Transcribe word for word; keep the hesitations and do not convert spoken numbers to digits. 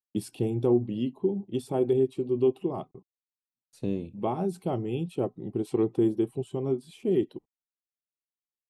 esquenta o bico e sai derretido do outro lado. Sei. Basicamente, a impressora três D funciona desse jeito.